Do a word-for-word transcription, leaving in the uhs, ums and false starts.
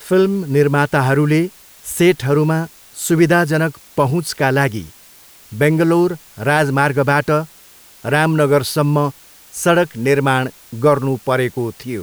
Film निर्माताहरूले सेटहरूमा सुविधाजनक पहुँचका लागि बेङ्गलोर राजमार्गबाट रामनगरसम्म सडक निर्माण गर्नु परेको थियो।